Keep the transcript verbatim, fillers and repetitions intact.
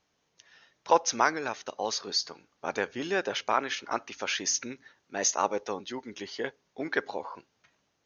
Trotz mangelhafter Ausrüstung war der Wille der spanischen Antifaschisten, meist Arbeiter und Jugendliche, ungebrochen.